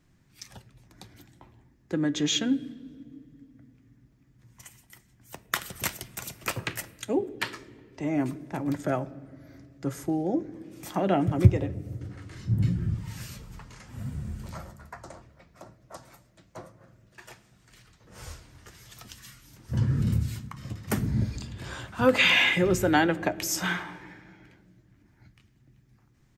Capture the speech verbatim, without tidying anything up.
The Magician. Oh, damn, that one fell. The Fool. Hold on, let me get it. Okay, it was the Nine of Cups.